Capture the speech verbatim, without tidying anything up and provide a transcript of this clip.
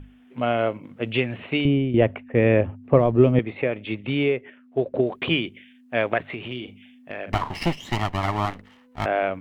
جنسی یک پرابلم بسیار جدی حقوقی و صحی، به خصوص صحت روان